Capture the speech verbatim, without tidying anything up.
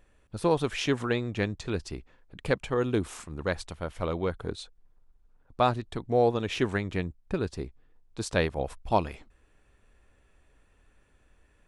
A sort of shivering gentility had kept her aloof from the rest of her fellow-workers. But it took more than a shivering gentility to stave off Polly.